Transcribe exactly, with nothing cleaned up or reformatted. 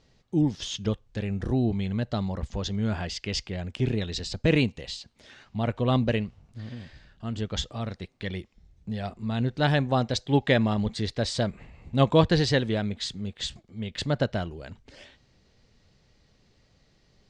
Ulfsdotterin ruumiin metamorfoosi myöhäiskeskiajan kirjallisessa perinteessä. Marko Lamberin mm-hmm. ansiokas artikkeli. Ja mä nyt lähden vaan tästä lukemaan, mutta siis tässä, no kohta se selviää, miksi, miksi, miksi mä tätä luen.